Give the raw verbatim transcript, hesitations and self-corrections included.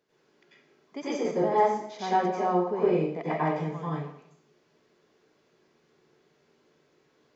This is the best chai jiao kueh that I can find.